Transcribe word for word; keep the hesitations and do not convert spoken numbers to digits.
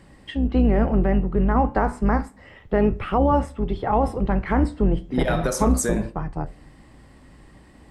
Dinge, und wenn du genau das machst, dann powerst du dich aus und dann kannst du nicht mehr. Ja, das macht Sinn. Weiter.